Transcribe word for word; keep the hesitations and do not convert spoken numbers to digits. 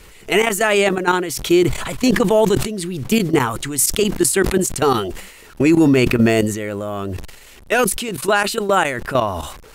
And as I am an honest kid, I think of all the things we did now to escape the serpent's tongue. We will make amends ere long. Else, kid, flash a liar call.